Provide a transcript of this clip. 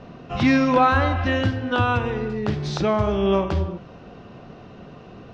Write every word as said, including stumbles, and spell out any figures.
You white the night so long.